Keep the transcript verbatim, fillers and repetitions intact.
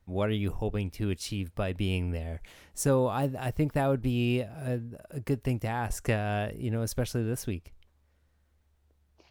What are you hoping to achieve by being there? So I I think that would be a, a good thing to ask, uh, you know, especially this week.